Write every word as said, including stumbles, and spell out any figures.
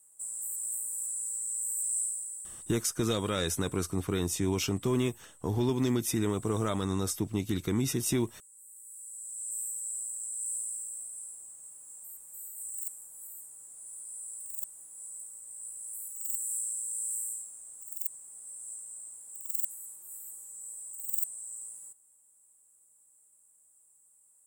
Як сказав Райс на прес-конференції у Вашингтоні, головними цілями програми на наступні кілька місяців